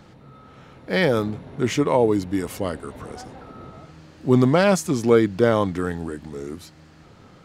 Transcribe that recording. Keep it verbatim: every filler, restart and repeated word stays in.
And there should always be a flagger present. When the mast is laid down during rig moves,